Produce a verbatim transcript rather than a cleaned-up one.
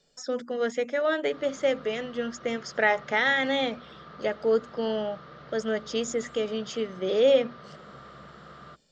assunto com você que eu andei percebendo de uns tempos para cá, né? De acordo com, com as notícias que a gente vê,